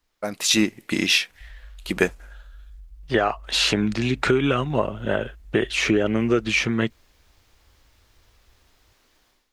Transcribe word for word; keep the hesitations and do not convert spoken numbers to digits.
Garantici bir iş gibi. Ya şimdilik öyle ama yani be- şu yanında düşünmek